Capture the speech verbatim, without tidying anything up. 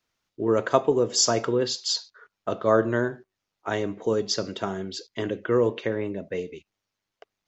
were a couple of cyclists, a gardener I employed sometimes, and a girl carrying a baby.